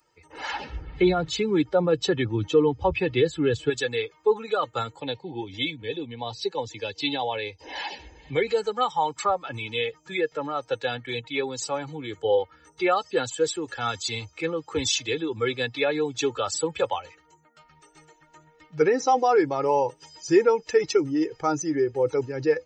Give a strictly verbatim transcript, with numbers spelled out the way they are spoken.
အိမ်ဟာချင်းငွေတတ်မှတ်ချက်တွေကိုကျော်လွန်ဖောက်ဖျက်တယ်ဆိုတဲ့စွဲချက်နဲ့ပုဂ္ဂလိကဘဏ်ခုနှစ်ခုကိုအရေးယူမယ်လို့မြန်မာစစ်ကောင်စီကကြေညာပါတယ်။အမေရိကန်သမ္မတဟောင်းထရမ့်အနေနဲ့သူ့ရဲ့သမ္မတသက်တမ်းအတွင်းတရားဝင်ဆောင်ရွက်မှုတွေပေါ်တရားပြန်စွဲဆိုခံရခြင်းကင်းလွတ်ခွင့်ရှိတယ်လို့အမေရိကန်တရားရုံးချုပ်ကဆုံးဖြတ်ပါတယ်။သတင်းဆောင်ပါတွေမှာတော့ဈေးနှုန်းထိတ်ချုပ်ရေးအဖမ်းဆီးတွေပေါ်တုံ့ပြန်ချက်